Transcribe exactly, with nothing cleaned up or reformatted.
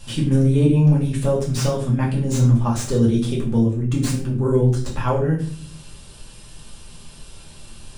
humiliating when he felt himself a mechanism of hostility capable of reducing the world to powder.